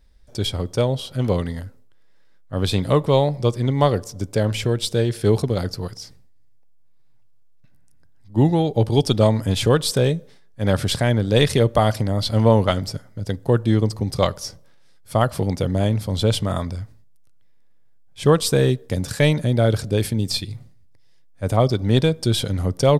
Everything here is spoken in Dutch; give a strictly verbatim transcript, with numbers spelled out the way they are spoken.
tussen hotels en woningen. Maar we zien ook wel dat in de markt de term short stay veel gebruikt wordt. Google op Rotterdam en short stay en er verschijnen legio-pagina's aan woonruimte met een kortdurend contract, vaak voor een termijn van zes maanden. Short stay kent geen eenduidige definitie. Het houdt het midden tussen een hotel